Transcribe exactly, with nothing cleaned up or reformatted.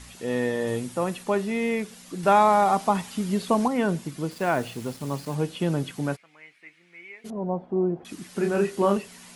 É, então a gente pode dar a partir disso amanhã. O que, que você acha dessa nossa rotina? A gente começa amanhã às seis e meia, os nossos os primeiros planos.